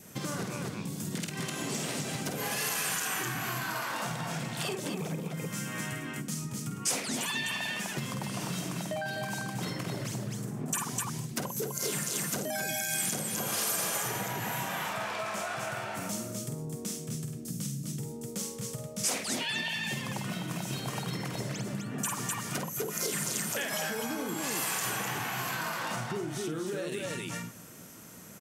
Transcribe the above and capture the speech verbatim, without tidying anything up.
Booster ready.